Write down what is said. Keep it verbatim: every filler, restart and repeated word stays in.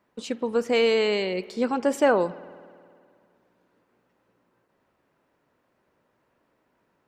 Tipo, você. O que que aconteceu?